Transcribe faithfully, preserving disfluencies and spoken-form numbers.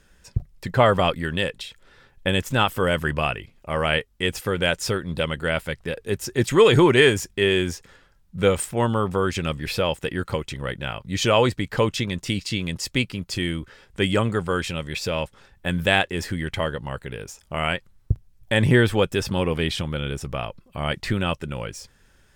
to carve out your niche. And it's not for everybody, all right? It's for that certain demographic. That it's it's really who it is, is the former version of yourself that you're coaching right now. You should always be coaching and teaching and speaking to the younger version of yourself, and that is who your target market is, all right? And here's what this Motivational Minute is about, all right? Tune out the noise.